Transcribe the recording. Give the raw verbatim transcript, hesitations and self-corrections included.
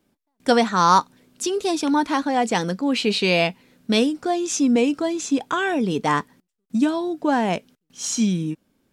各位好，今天熊猫太后要讲的故事是《没关系没关系二》里的妖怪喜。